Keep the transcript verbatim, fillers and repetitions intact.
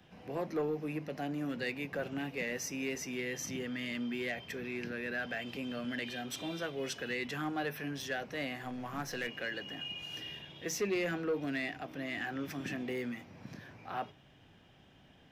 बहुत लोगों को ये पता नहीं होता है कि करना क्या है, सी ए, C S, C M A, M B A, actuaries वगैरह, बैंकिंग, गवर्नमेंट एग्ज़ाम्स, कौन सा कोर्स करें। जहाँ हमारे फ्रेंड्स जाते हैं हम वहाँ सेलेक्ट कर लेते हैं। इसीलिए हम लोगों ने अपने एनुअल फंक्शन डे में आप